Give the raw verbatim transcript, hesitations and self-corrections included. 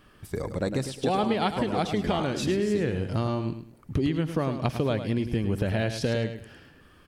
feel. But I guess. Well, I mean, I can, I can kind of, yeah, yeah. Um, but even from, I feel like anything with a hashtag,